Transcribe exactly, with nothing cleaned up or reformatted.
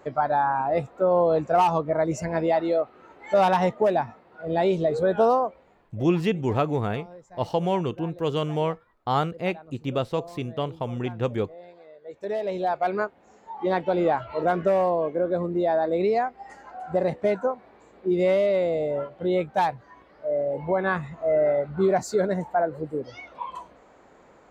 Para esto, el trabajo que realizan a diario todas las escuelas en la isla y sobre todo Buljit Buragohain অসমৰ নতুন প্ৰজন্মৰ আন এক ইতিবাচক চিন্তন সমৃদ্ধ ব্যক্তি la historia de la isla de Palma y en la actualidad. Por tanto, creo que es un día de alegría, de respeto y de proyectar eh, buenas eh, vibraciones para el futuro.